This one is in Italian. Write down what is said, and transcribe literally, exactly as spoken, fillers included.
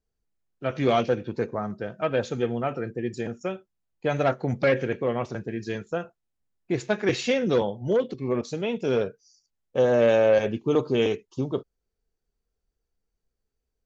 la più alta di tutte quante. Adesso abbiamo un'altra intelligenza che andrà a competere con la nostra intelligenza, che sta crescendo molto più velocemente eh, di quello che chiunque